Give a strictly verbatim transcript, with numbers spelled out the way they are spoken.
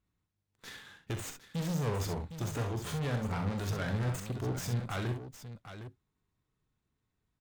Jetzt ist es aber so, dass der Rupfen ja im Rahmen des Reinheitsgebots in alle